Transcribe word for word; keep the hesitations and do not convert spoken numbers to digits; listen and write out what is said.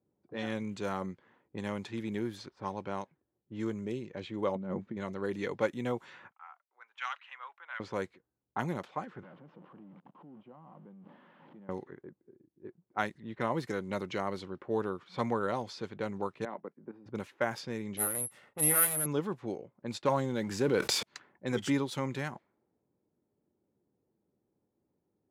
Yeah. And, um, you know, in T V news, it's all about you and me, as you well know, being on the radio. But, you know, uh, when the job came open, I was like, I'm going to apply for that. That's a pretty cool job. And, you know, it, it, I you can always get another job as a reporter somewhere else if it doesn't work out. But this has been a fascinating journey. And here I am in Liverpool, installing an exhibit in the Which Beatles' hometown.